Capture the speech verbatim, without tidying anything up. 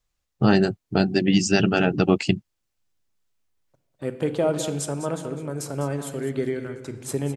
Aynen. Ben de bir izlerim herhalde, bakayım. E, peki abi şimdi sen bana sordun. Ben de sana aynı soruyu geri yönelteyim. Senin